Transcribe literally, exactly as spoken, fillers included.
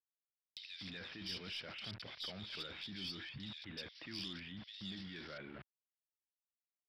Il a fait des recherches importantes sur la philosophie et la théologie médiévale.